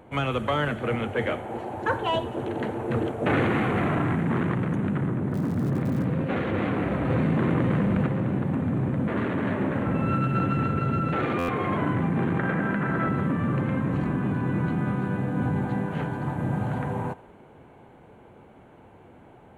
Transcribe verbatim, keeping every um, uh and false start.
Come out of the barn and put him in the pickup. Okay.